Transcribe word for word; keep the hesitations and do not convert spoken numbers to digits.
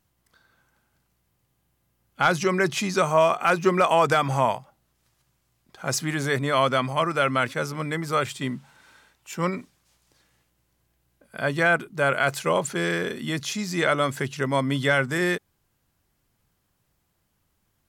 از جمله چیزها، از جمله آدمها. تصویر ذهنی آدمها رو در مرکزمون نمیذاشتیم، چون اگر در اطراف یه چیزی الان فکر ما میگرده،